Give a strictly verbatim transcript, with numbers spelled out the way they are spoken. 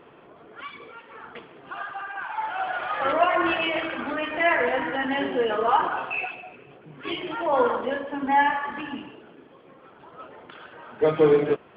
Ronnie Guterres, Venezuela, equals just a math B.